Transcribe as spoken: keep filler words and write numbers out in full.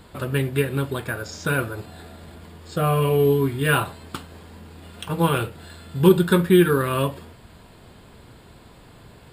I've been getting up like at a seven. So yeah, I'm gonna boot the computer up.